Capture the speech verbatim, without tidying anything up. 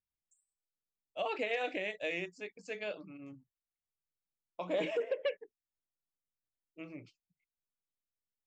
OK OK，哎，这个这个，嗯，OK，嗯